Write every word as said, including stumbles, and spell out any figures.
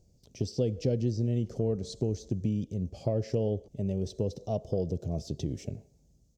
Just like judges in any court are supposed to be impartial, and they were supposed to uphold the Constitution.